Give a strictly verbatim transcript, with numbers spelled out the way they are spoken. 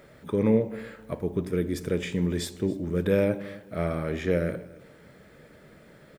výkonu a pokud v registračním listu uvede, že